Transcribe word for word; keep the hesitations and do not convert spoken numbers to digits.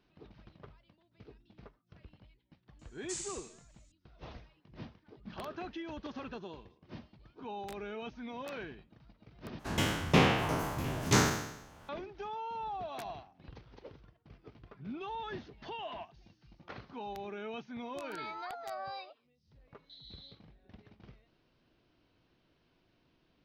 いくぞ。叩き落とされたぞ。これはすごい。カウント。ナイスパス。これはすごい。ごめんなさい。